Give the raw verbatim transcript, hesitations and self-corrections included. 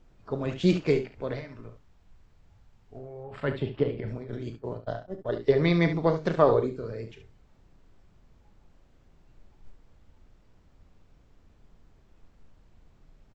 como el cheesecake, por ejemplo. Uf, el cheesecake es muy rico. O sea, es mi, mi postre favorito, de hecho.